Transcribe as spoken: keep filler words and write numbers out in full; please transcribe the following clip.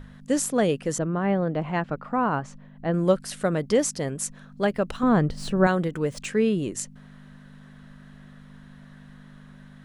This lake is a mile and a half across and looks from a distance like a pond surrounded with trees.